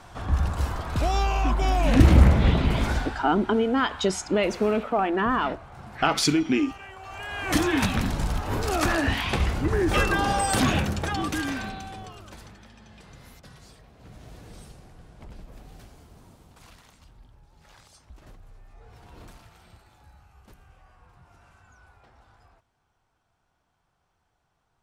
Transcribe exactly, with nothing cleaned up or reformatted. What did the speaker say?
I can't. I mean, that just makes me want to cry now. Absolutely.